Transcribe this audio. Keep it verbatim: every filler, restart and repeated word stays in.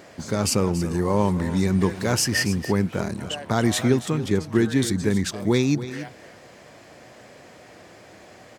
casa donde llevaban viviendo casi cincuenta años. Paris Hilton, Jeff Bridges y Dennis Quaid